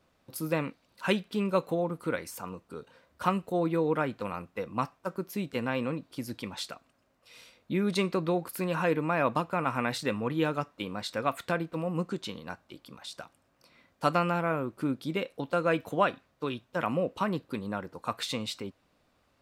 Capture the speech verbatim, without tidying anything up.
突然背筋が凍るくらい寒く、観光用ライトなんて全くついてないのに気づきました。友人と洞窟に入る前はバカな話で盛り上がっていましたが、ふたりとも無口になっていきました。ただならぬ空気でお互い怖いと言ったらもうパニックになると確信してい